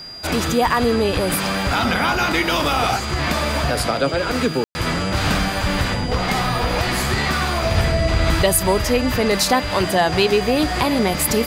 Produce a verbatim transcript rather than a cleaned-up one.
Wichtig dir Anime ist. Dann ran an die Nummer! Das war doch ein Angebot. Das Voting findet statt unter w w w punkt animax punkt t